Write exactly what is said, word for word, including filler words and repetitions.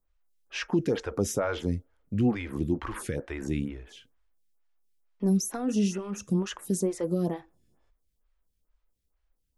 Escuta esta passagem do livro do profeta Isaías. Não são jejuns como os que fazeis agora.